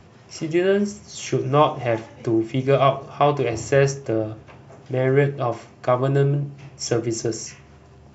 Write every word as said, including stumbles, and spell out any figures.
citizens should not have to figure out how to access the myriad of government services